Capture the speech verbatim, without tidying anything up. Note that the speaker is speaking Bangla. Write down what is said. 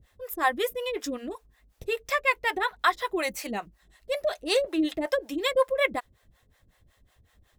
সার্ভিসিং এর জন্য ঠিকঠাক একটা দাম আশা করেছিলাম, কিন্তু এই বিলটা তো দিনেদুপুরে!